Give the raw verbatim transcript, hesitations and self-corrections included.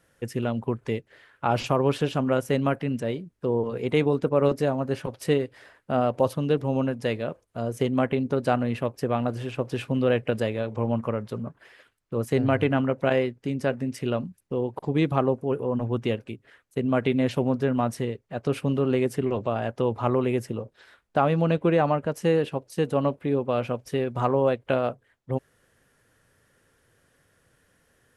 গেছিলাম ঘুরতে। আর সর্বশেষ আমরা সেন্ট মার্টিন যাই। তো এটাই বলতে পারো যে আমাদের সবচেয়ে আহ, পছন্দের ভ্রমণের জায়গা। আহ, সেন্ট মার্টিন তো জানোই সবচেয়ে বাংলাদেশের সবচেয়ে সুন্দর একটা জায়গা ভ্রমণ করার জন্য। তো সেন্ট হুম। মার্টিন আমরা প্রায় তিন চার দিন ছিলাম। তো খুবই ভালো প- অনুভূতি আর কি। সেন্ট মার্টিনে সমুদ্রের মাঝে এত সুন্দর লেগেছিল বা এত ভালো লেগেছিল। তো আমি মনে করি আমার কাছে সবচেয়ে জনপ্রিয় বা সবচেয়ে ভালো একটা